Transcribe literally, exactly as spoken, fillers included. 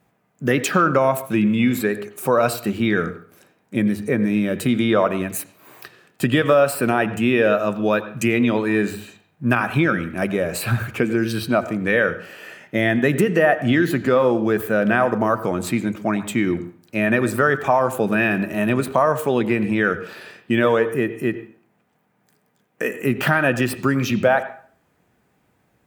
they turned off the music for us to hear in the, in the uh, T V audience to give us an idea of what Daniel is not hearing, I guess, because there's just nothing there. And they did that years ago with uh, Niall DeMarco in season twenty-two. And it was very powerful then, and it was powerful again here. You know, it it it, it kind of just brings you back